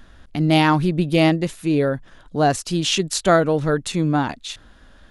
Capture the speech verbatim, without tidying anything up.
and now he began to fear lest he should startle her too much.